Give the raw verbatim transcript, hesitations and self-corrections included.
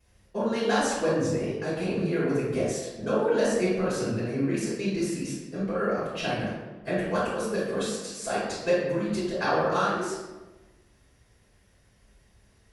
Only last Wednesday, I came here with a guest, no less a person than a recently deceased Emperor of China. And what was the first sight that greeted our eyes?